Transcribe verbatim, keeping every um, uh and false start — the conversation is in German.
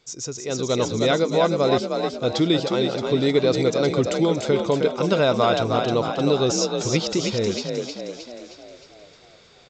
ist das eher sogar noch mehr geworden, weil ich natürlich ein, ein Kollege, der aus einem ganz anderen Kulturumfeld kommt, der andere Erwartungen hat und auch anderes für richtig hält.